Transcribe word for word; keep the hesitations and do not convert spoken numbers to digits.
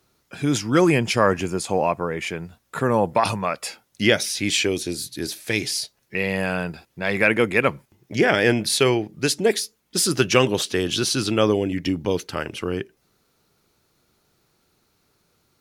who's really in charge of this whole operation? Colonel Bahamut. Yes, he shows his, his face. And now you got to go get him. Yeah, and so this next, this is the jungle stage. This is another one you do both times, right?